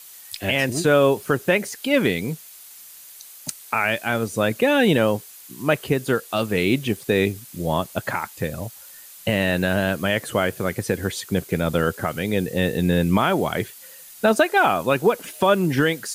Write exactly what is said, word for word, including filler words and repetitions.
Excellent. And so for Thanksgiving, I, I was like, yeah, you know, my kids are of age if they want a cocktail. And uh, my ex-wife, like I said, her significant other are coming, and, and, and then my wife. And I was like, oh, like what fun drinks